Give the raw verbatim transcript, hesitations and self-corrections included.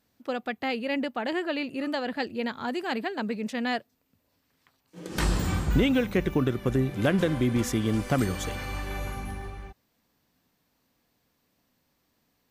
புறப்பட்ட இரண்டு படகுகளில் இருந்தவர்கள் என அதிகாரிகள் நம்புகின்றனர். நீங்கள் கேட்டுக்கொண்டிருப்பது லண்டன் பிபிசியின் தமிழோசை.